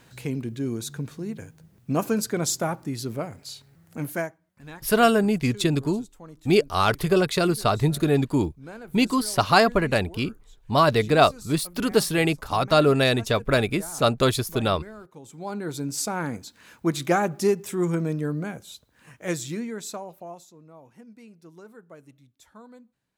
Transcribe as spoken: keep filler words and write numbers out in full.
came to do is completed. Nothing's going to stop these events. In fact, అవసరాలన్నీ తీర్చేందుకు, మీ ఆర్థిక లక్ష్యాలు సాధించుకునేందుకు మీకు సహాయపడటానికి మా దగ్గర విస్తృత శ్రేణి ఖాతాలు ఉన్నాయని చెప్పడానికి సంతోషిస్తున్నాం.